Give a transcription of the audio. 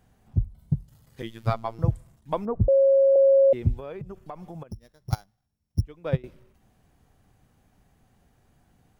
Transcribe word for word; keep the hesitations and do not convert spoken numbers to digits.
thì chúng ta bấm nút bấm nút nghiệm với nút bấm của mình nha các bạn. Chuẩn bị.